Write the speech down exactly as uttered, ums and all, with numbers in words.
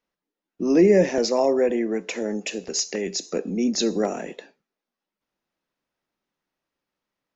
Leah has already returned to the States but needs a ride.